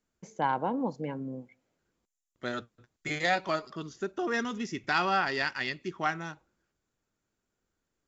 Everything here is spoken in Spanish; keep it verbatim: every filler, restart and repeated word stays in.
Empezábamos, mi amor. Pero, tía, cuando, cuando usted todavía nos visitaba allá, allá en Tijuana,